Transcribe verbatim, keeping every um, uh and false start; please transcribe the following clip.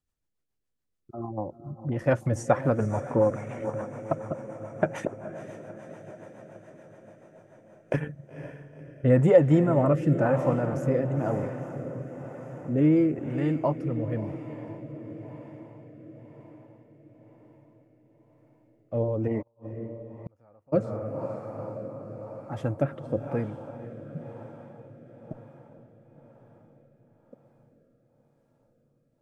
اه، بيخاف من السحلب المكار. هي دي قديمة، معرفش انت عارفها ولا لا، بس هي قديمة قوي. ليه ليه القطر مهم؟ اه، ليه؟ ما تعرفهاش؟ عشان تحته خطين.